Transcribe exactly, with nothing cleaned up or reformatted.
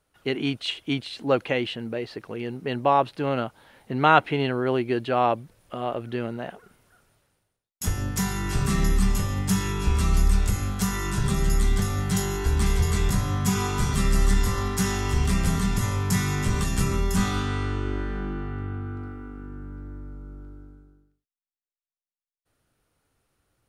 at each each location, basically. And, and Bob's doing, a, in my opinion, a really good job uh, of doing that.